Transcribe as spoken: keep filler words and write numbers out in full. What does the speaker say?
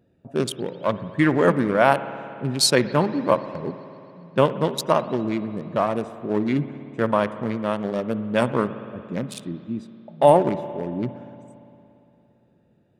Office or on computer, wherever you're at, and just say, "Don't give up hope. Don't don't stop believing that God is for you." Jeremiah twenty-nine eleven, never against you. He's always for you.